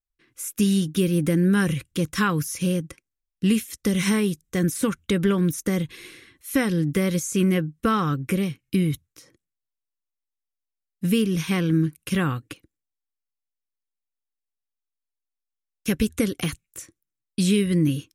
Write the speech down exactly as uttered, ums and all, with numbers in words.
Stiger i den mörke taushed, lyfter höjt en sorte blomster, földer sine bagre ut. Wilhelm Krag. Kapitel ett. Juni